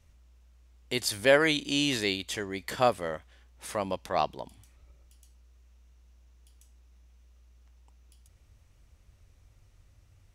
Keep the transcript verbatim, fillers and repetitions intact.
It's very easy to recover from a problem.